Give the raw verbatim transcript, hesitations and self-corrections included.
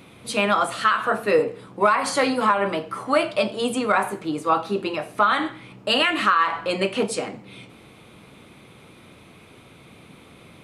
Channel is Hot for Food, where I show you how to make quick and easy recipes while keeping it fun and hot in the kitchen.